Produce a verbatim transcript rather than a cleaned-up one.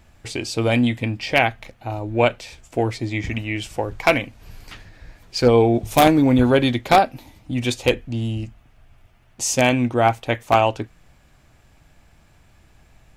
forces. So then you can check uh, what forces you should use for cutting. So finally, when you're ready to cut, you just hit the send GraphTech file to